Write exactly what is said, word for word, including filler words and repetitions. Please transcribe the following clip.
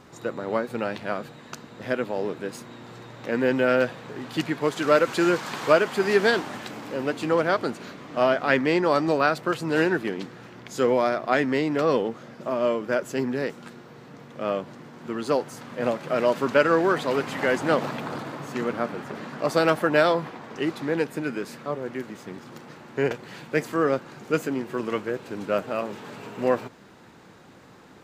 that my wife and I have ahead of all of this, and then uh, keep you posted right up to the right up to the event, and let you know what happens. Uh, I may know I'm the last person they're interviewing, so I, I may know uh, that same day uh, the results, and I'll, and I'll, for better or worse, I'll let you guys know. See what happens. I'll sign off for now. Eight minutes into this. How do I do these things? Thanks for uh, listening for a little bit, and uh, more.